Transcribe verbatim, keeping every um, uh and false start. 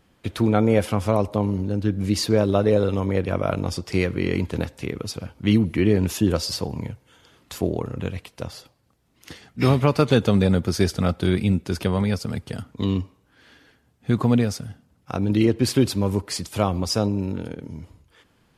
Vi tonar ner framförallt om den typ visuella delen av medievärlden, alltså tv, internet-tv och sådär. Vi gjorde ju det under fyra säsonger, två år och det räckte alltså. Du har pratat lite om det nu på sistone, att du inte ska vara med så mycket. Mm. Hur kommer det sig? Ja, men det är ett beslut som har vuxit fram och sen